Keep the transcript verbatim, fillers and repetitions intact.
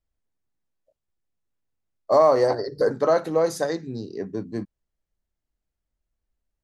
اه يعني انت انت رايك اللي هو يساعدني ب... ب...